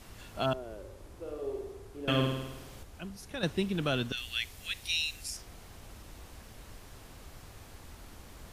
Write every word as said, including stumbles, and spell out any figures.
Uh, so, you know, I'm just kind of thinking about it though, like what games